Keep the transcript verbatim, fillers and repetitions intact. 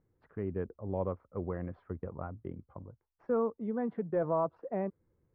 It's created a lot of awareness for GitLab being public. So you mentioned DevOps, and